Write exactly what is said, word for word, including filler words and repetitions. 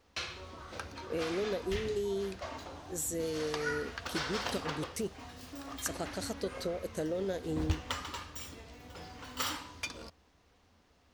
לא נעים לי, זה כיבוד תרבותי. צריך לקחת אותו, את הלא נעים,